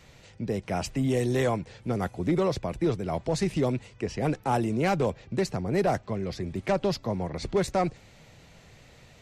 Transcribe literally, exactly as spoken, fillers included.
de Castilla y León. No han acudido los partidos de la oposición, que se han alineado de esta manera con los sindicatos como respuesta